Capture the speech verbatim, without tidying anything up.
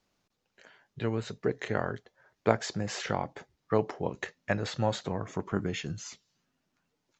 There was a brickyard, blacksmith's shop, rope walk, and a small store for provisions.